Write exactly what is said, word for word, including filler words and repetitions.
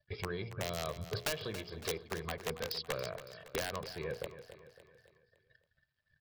three, um, especially if it's in J three, my goodness, but uh, yeah, I don't see it.